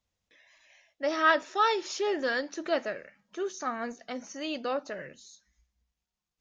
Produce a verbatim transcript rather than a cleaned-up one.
They had five children together: two sons and three daughters.